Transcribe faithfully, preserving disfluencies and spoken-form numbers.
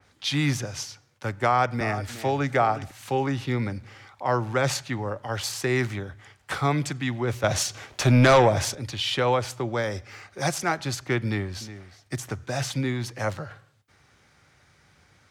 Jesus, the God-man, God, fully God, fully human, our rescuer, our savior, come to be with us, to know us, and to show us the way. That's not just good news. news. It's the best news ever.